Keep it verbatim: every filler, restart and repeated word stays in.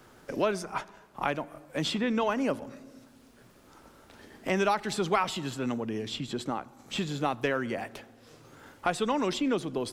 What is, I don't, and she didn't know any of them. And the doctor says, wow, she just doesn't know what it is. She's just not, she's just not there yet. I said, no, no, she knows what those